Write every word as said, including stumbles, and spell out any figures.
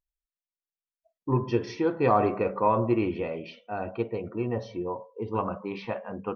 L'objecció teòrica que hom dirigeix a aquesta inclinació és la mateixa en tots els casos.